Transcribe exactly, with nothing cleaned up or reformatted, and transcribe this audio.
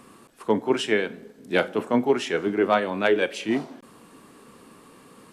W konkursie, jak to w konkursie, wygrywają najlepsi.